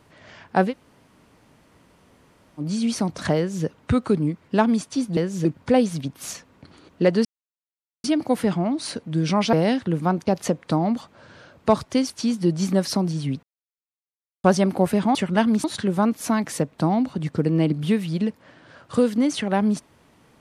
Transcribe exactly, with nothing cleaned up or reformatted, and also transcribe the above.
avait en dix-huit cent treize, peu connu, l'armistice de Clausewitz. La deuxième conférence de Jean-Jacques le vingt-quatre septembre portait l'armistice de dix-neuf cent dix-huit. Troisième conférence sur l'armistice le vingt-cinq septembre du colonel Bieuville revenait sur l'armistice